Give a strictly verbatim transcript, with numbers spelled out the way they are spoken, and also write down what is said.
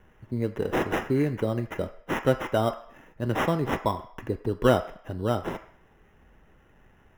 Looking at this, as he and Donita stretched out in a sunny spot to get their breath and rest.